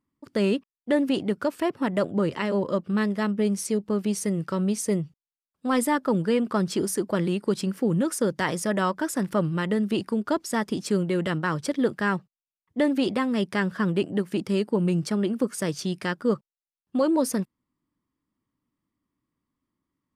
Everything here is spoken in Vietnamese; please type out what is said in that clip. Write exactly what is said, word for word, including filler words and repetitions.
quốc tế, đơn vị được cấp phép hoạt động bởi Isle of Man Gambling Supervision Commission. Ngoài ra, cổng game còn chịu sự quản lý của chính phủ nước sở tại, do đó các sản phẩm mà đơn vị cung cấp ra thị trường đều đảm bảo chất lượng cao. Đơn vị đang ngày càng khẳng định được vị thế của mình trong lĩnh vực giải trí cá cược. Mỗi một sản